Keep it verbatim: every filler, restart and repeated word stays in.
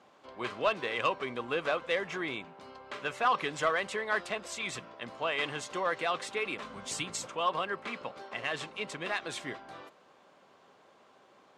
with one day hoping to live out their dream. The Falcons are entering our tenth season and play in historic Elk Stadium, which seats twelve hundred people and has an intimate atmosphere.